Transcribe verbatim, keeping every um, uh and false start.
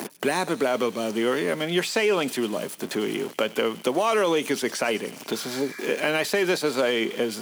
blah, blah, blah, blah, blah. I mean, you're sailing through life, the two of you. But the the water leak is exciting. This is, and I say this as a as